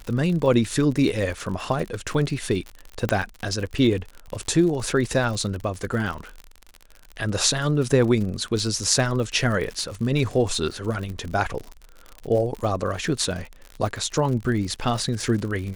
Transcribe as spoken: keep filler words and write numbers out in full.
The main body filled the air from a height of twenty feet to that, as it appeared, of two or three thousand above the ground. And the sound of their wings was as the sound of chariots of many horses running to battle, or rather I should say, like a strong breeze passing through the rigging